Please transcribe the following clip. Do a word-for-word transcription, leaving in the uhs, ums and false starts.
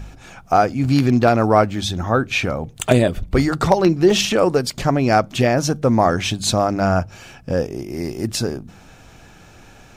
Uh, you've even done a Rogers and Hart show. I have. But you're calling this show that's coming up Jazz at the Marsh. It's on, uh, uh, it's a,